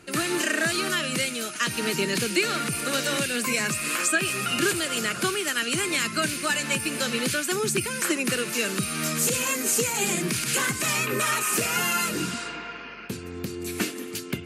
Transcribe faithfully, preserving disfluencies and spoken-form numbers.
Buen rollo navideño. Aquí me tienes contigo, como todos los días. Soy Ruth Medina, comida navideña con cuarenta y cinco minutos de música sin interrupción. cien, cien, Cadena cien.